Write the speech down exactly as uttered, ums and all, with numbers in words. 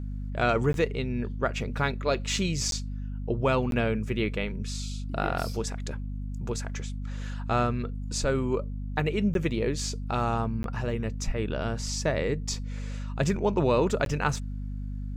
Uh, Rivet in Ratchet and Clank. Like, she's a well-known video games uh, yes. voice actor, voice actress. Um, so, and in the videos, um, Helena Taylor said, "I didn't want the world. I didn't ask